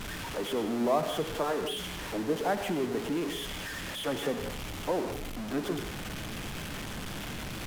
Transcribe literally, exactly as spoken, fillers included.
I saw lots of times, and this actually was the case. So I said, oh, this is